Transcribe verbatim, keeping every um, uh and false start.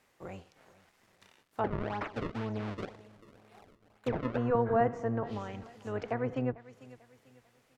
Father, we ask this morning that it will be your words and not mine. Lord, everything of